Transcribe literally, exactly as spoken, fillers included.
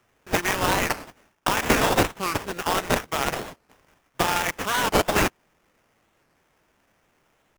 They realize I'm the oldest person on this bus by probably